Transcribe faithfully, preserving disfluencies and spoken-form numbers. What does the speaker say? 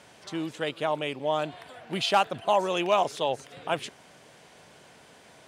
two, Trey Kell made one. We shot the ball really well, so I'm sure.